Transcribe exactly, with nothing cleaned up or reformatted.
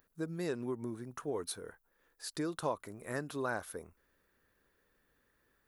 The men were moving towards her, still talking and laughing.